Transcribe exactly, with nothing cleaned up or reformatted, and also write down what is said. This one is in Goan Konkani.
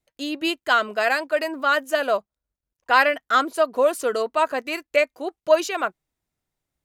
ई.बी. कामगारांकडेन वाद जालो, कारण आमचो घोळ सोडोवपाखातीर ते खूब पयशे माग